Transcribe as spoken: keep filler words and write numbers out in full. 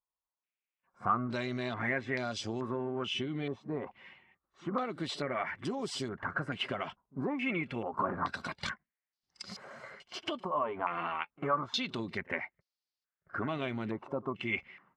三代目林家正蔵を襲名して、しばらくしたら上州高崎からぜひにと声がかかった。一通りがよろしいと受けて、熊谷まで来たとき、